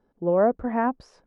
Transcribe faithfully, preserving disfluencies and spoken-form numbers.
Laura, perhaps?